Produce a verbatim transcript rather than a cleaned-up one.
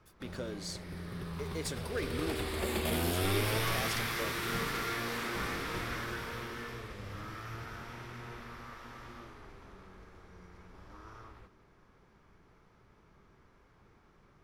because it's a great movie. It's really fantastic, but